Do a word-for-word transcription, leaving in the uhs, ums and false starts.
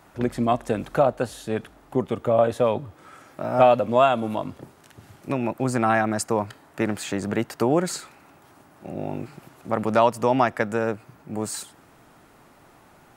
Liksim akcentu. Kā tas ir, kur tur kājas aug? Kādam lēmumam? Nu, uzzinājāmies to pirms šīs Britu tūres. Un varbūt daudz domāju, kad būs